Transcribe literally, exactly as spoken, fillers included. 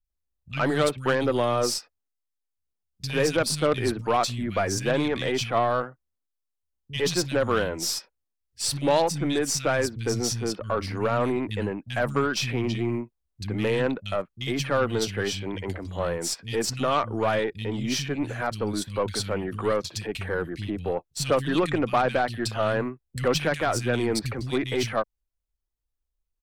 I'm your host, Brandon Laws. Today's episode is brought to you by Xenium H R. It just never ends. Small to mid-sized businesses are drowning in an ever-changing demand of H R administration and compliance. It's not right, and you shouldn't have to lose focus on your growth to take care of your people. So if you're looking to buy back your time, go check out Xenium's complete H R.